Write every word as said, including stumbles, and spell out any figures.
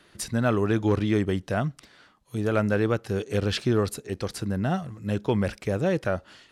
dena lore gorrioi baita, hori da landare bat erreskiro etortzen dena, nahiko merkea da, eta